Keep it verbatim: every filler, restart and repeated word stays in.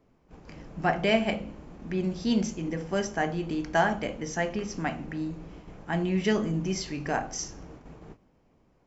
but there had been hints in the first study data that the cyclist might be unusual in these regards